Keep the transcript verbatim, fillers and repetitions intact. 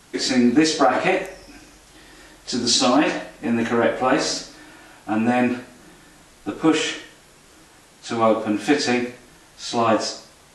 Fixing this bracket to the side in the correct place, and then the push to open fitting slides